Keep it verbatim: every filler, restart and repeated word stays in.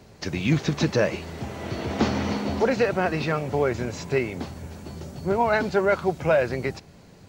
to the youth of today. What is it about these young boys and Steam? I mean, what happened to record players and guitars?